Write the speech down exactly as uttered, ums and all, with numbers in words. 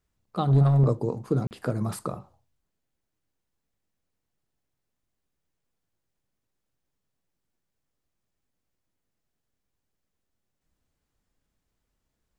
感じの音楽を普段聞かれますか？